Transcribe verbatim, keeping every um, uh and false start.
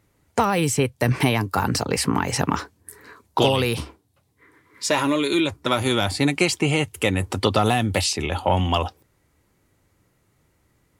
Tai sitten meidän kansallismaisema. Koli. Sehän oli yllättävän hyvä. Siinä kesti hetken, että tota lämpesi sille hommalle.